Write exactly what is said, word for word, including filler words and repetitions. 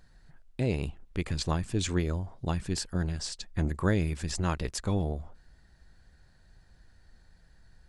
A. Because life is real, life is earnest, and the grave is not its goal.